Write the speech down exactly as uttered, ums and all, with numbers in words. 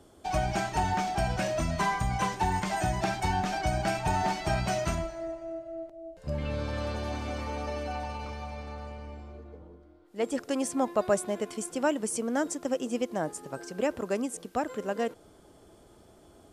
Для тех, кто не смог попасть на этот фестиваль, восемнадцатого и девятнадцатого октября Пурганицкий парк предлагает